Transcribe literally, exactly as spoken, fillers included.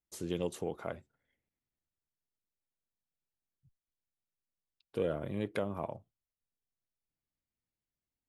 时间都错开。对啊，因为刚好